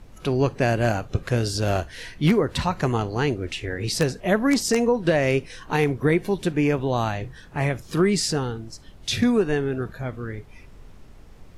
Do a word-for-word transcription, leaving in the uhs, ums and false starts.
to look that up because uh, you are talking my language here. He says, every single day I am grateful to be alive. I have three sons, two of them in recovery.